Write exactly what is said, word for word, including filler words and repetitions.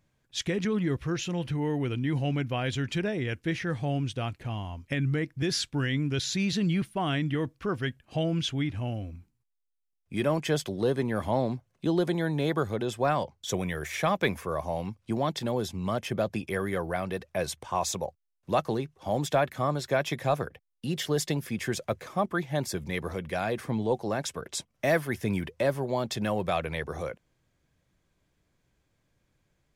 Schedule your personal tour with a new home advisor today at Fisher Homes dot com and make this spring the season you find your perfect home sweet home. You don't just live in your home, you live in your neighborhood as well. So when you're shopping for a home, you want to know as much about the area around it as possible. Luckily, Homes dot com has got you covered. Each listing features a comprehensive neighborhood guide from local experts. Everything you'd ever want to know about a neighborhood.